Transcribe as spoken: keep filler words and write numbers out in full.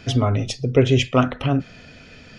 money to the British Black Panthers.